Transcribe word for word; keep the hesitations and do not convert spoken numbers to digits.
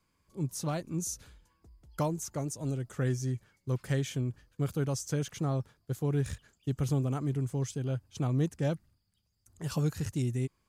Und zweitens, ganz, ganz andere crazy Location. Ich möchte euch das zuerst schnell, bevor ich die Person dann nicht mehr vorstelle, schnell mitgeben. Ich habe wirklich die Idee,